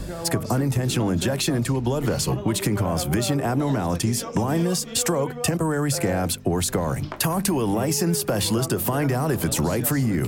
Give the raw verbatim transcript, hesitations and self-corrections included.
Risk of unintentional injection into a blood vessel, which can cause vision abnormalities, blindness, stroke, temporary scabs, or scarring. Talk to a licensed specialist to find out if it's right for you.